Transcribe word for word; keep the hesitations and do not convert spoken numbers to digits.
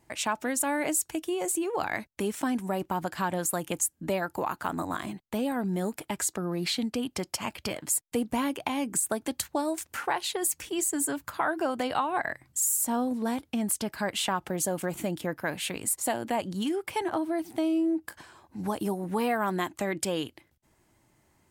Shoppers are as picky as you are. They find ripe avocados like it's their guac on the line. They are milk expiration date detectives. They bag eggs like the twelve precious pieces of cargo they are. So let Instacart shoppers overthink your groceries so that you can overthink what you'll wear on that third date.